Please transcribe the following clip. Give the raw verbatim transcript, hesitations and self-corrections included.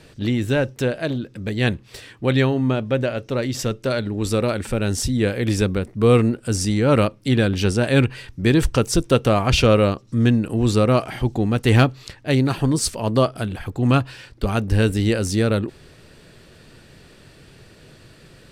لذات البيان. واليوم بدأت رئيسة الوزراء الفرنسية إليزابيث بورن الزيارة إلى الجزائر برفقة ستة عشر من وزراء حكومتها، أي نحو نصف أعضاء الحكومة. تعد هذه الزيارة